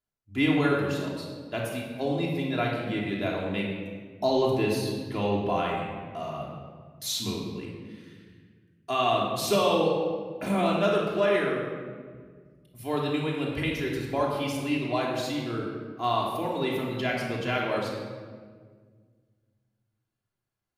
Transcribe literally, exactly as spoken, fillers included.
Be aware of yourselves. That's the only thing that I can give you that'll make all of this go by uh, smoothly. Um, so another player for the New England Patriots is Marquise Lee, the wide receiver, uh, formerly from the Jacksonville Jaguars.